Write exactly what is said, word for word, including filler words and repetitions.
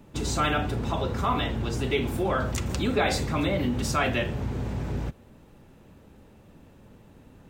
to sign up to public comment was the day before. You guys could come in and decide that